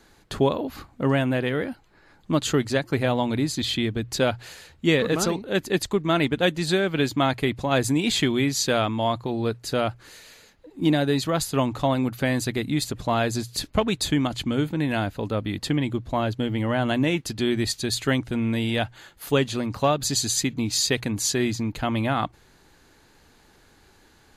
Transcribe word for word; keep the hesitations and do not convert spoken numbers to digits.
twelve, around that area. I'm not sure exactly how long it is this year, but uh, yeah, good it's, a, it's it's good money. But they deserve it as marquee players. And the issue is, uh, Michael, that uh, you know these rusted-on Collingwood fans, they get used to players. There's t- probably too much movement in A F L W. Too many good players moving around. They need to do this to strengthen the uh, fledgling clubs. This is Sydney's second season coming up.